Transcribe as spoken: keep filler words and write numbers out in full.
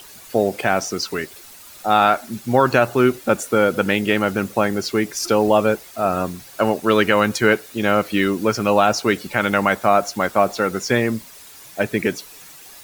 full cast this week. Uh, more Deathloop. That's the, the main game I've been playing this week. Still love it. Um, I won't really go into it. You know, if you listen to last week, you kind of know my thoughts. My thoughts are the same. I think it's